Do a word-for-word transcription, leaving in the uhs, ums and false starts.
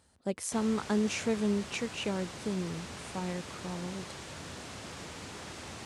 Like some unshriven churchyard thing, fire-crawled.